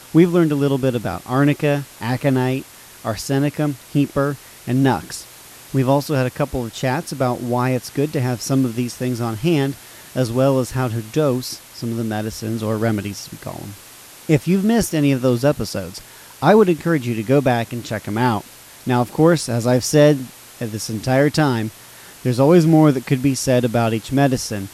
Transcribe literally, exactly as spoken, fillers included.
We've learned a little bit about arnica, aconite, arsenicum, hepar, and nux. We've also had a couple of chats about why it's good to have some of these things on hand, as well as how to dose some of the medicines, or remedies as we call them. If you've missed any of those episodes, I would encourage you to go back and check them out. Now, of course, as I've said at this entire time, there's always more that could be said about each medicine,